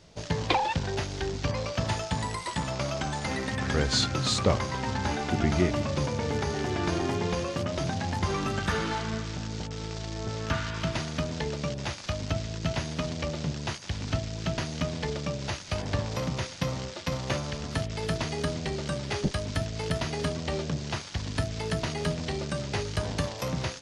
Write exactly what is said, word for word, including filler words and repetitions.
Press Start to begin.